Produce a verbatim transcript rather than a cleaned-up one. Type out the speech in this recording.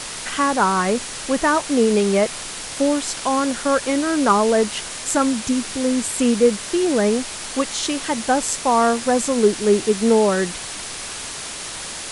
Had I, without meaning it, forced on her inner knowledge some deeply seated feeling which she had thus far resolutely ignored?